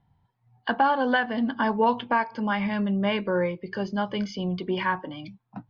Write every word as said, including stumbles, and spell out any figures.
About eleven I walked back to my home in Maybury because nothing seemed to be happening.